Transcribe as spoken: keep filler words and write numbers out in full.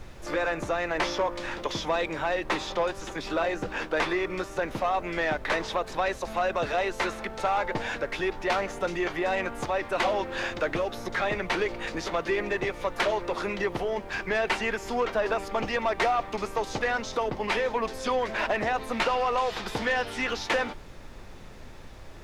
Wär dein Sein ein Schock, doch Schweigen halt nicht, Stolz ist nicht leise. Dein Leben ist ein Farbenmeer, kein Schwarz-Weiß auf halber Reise. Es gibt Tage, da klebt die Angst an dir wie eine zweite Haut. Da glaubst du keinem Blick, nicht mal dem, der dir vertraut. Doch in dir wohnt mehr als jedes Urteil, das man dir mal gab. Du bist aus Sternstaub und Revolution, ein Herz im Dauerlauf, du bist mehr als ihre Stempel.